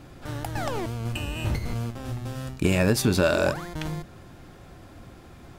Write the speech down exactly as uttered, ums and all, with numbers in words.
Yeah, this was a